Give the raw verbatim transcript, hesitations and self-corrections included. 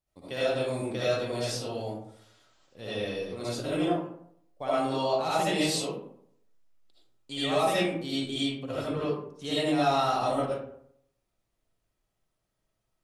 quédate con, quédate con eso, eh, con ese término. Cuando hacen eso y lo hacen y, y, por ejemplo, tienen a, a una